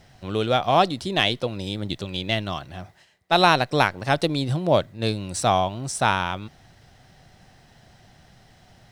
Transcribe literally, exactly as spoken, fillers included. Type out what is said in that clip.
ผมรู้ว่าอ๋ออยู่ที่ไหนตรงนี้มันอยู่ตรงนี้แน่นอนนะครับตลาดหลักๆนะครับจะมีทั้งหมดหนึ่ง สอง สาม